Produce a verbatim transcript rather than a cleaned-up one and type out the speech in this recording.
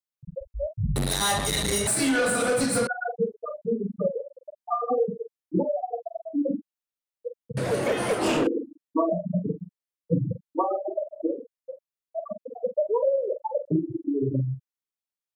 serious.